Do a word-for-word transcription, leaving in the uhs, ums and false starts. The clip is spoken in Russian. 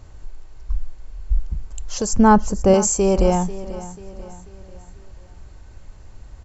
шестнадцатая серия